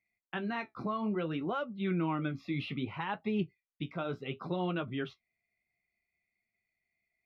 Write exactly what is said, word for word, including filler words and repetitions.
And that clone really loved you, Norman, so you should be happy because a clone of your